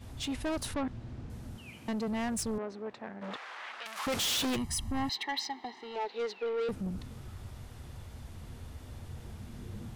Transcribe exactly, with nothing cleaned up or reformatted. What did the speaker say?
She felt for and an answer was returned, in which she expressed her sympathy at his bereavement.